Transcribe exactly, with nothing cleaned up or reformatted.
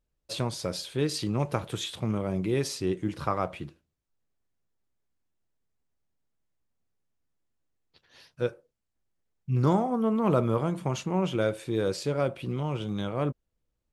Patience, ça se fait. Sinon, tarte au citron meringuée, c'est ultra rapide. Euh, non, non, non, la meringue, franchement, je la fais assez rapidement en général.